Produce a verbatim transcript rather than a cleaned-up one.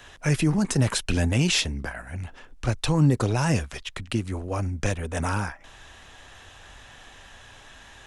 If you want an explanation, Baron, Platon Nikolaevich could give you one better than I.